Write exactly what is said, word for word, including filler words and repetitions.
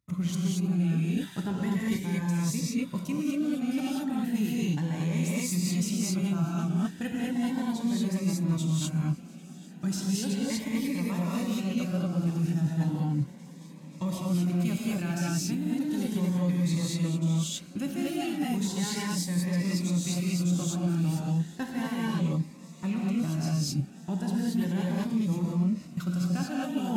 Προχωρήσουμε. Όταν πέφτει η παράσταση, ο κίνδυνος είναι πιο μακρινή, αλλά η αίσθηση σχέση με το θαύμα πρέπει να είναι αναζωογονημένη στην ατμόσφαιρα. Ο Ισχυρός έχει τραβάει για το πρώτο των διδακτών. Όχι, η μοναδική αυτή δράση δεν είναι το τελικό ενθουσιασμός. Δεν θέλει να ενθουσιάσει σε αυτές τις οποίες στο στόμα κάθε άλλο. Αλλού κοιτάζει. Όταν με την πλευρά των ειδών, έχοντας κάθε λόγο